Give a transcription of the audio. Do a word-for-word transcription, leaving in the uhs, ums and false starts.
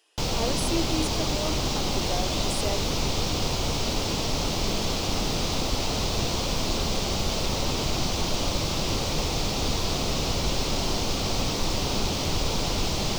I received these from you a month ago, she said.